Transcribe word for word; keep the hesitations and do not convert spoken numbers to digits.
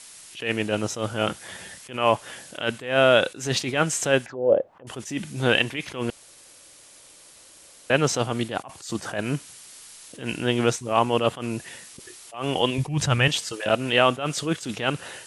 Jamie Lannister, ja. Genau. Äh, der sich die ganze Zeit so im Prinzip eine Entwicklung der Lannister-Familie abzutrennen. In einem gewissen Rahmen oder von Rang und ein guter Mensch zu werden. Ja, und dann zurückzukehren.